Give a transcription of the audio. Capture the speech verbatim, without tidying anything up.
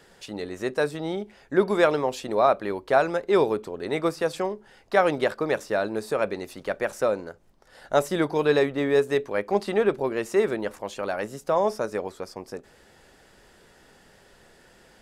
Chine et les États-Unis, le gouvernement chinois a appelé au calme et au retour des négociations, car une guerre commerciale ne serait bénéfique à personne. Ainsi, le cours de la U D U S D pourrait continuer de progresser et venir franchir la résistance à zéro virgule soixante-sept.